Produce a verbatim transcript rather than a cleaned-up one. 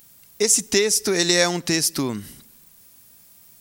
Esse texto ele é um texto